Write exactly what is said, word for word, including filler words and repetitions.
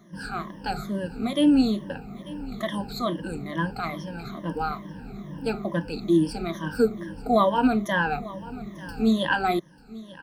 ค่ะแต่คือไม่ได้มีแบบกระทบส่วนอื่นในร่างกายใช่ไหมคะแบบว่ายังปกติดีใช่ไหมคะคือกลัวว่ามันจะแบบมีอะไร